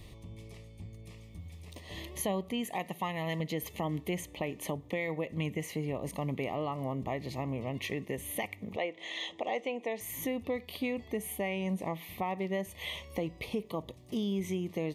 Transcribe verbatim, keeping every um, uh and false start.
So these are the final images from this plate, so bear with me, this video is going to be a long one by the time we run through this second plate, but I think they're super cute. The sayings are fabulous, they pick up easy, there's